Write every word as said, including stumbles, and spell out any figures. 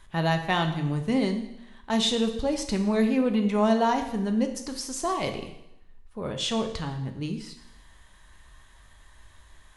Had I found him within, I should have placed him where he would enjoy life in the midst of society, for a short time at least.